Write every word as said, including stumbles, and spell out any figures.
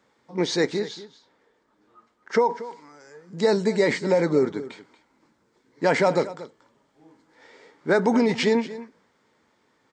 altmış sekiz çok geldi geçtileri gördük. Yaşadık. Ve bugün için